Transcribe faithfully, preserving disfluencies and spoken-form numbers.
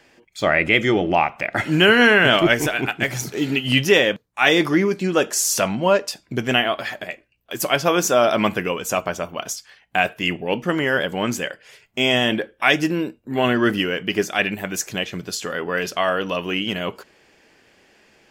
Sorry, I gave you a lot there. No, no, no, no. I, I, I, you did. I agree with you, like, somewhat, but then I... Okay. So I saw this uh, a month ago at South by Southwest at the world premiere. Everyone's there. And I didn't want to review it because I didn't have this connection with the story, whereas our lovely, you know,